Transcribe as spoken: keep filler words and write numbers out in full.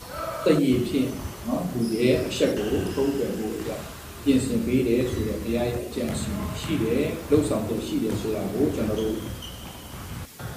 တရေဖြင့်နော်လူရဲ့အချက်ကိုထုံးပြန်ဖို့အတွက်ပြင်ဆင်ပေးတယ်ဆိုတော့တရားရဲ့အကျင့်ရှိတယ်လှုပ်ဆောင်ဖို့ရှိတယ်ဆိုတာကိုကျွန်တော်တို့